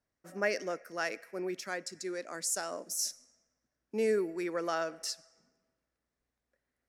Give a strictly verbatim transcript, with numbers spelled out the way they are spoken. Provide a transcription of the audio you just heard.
might look like when we tried to do it ourselves, knew we were loved.